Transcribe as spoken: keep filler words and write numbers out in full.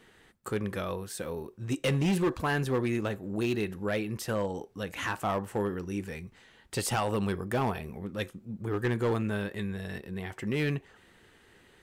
couldn't go. So the and these were plans where we like waited right until like half hour before we were leaving to tell them we were going. Like we were going to go in the in the in the afternoon.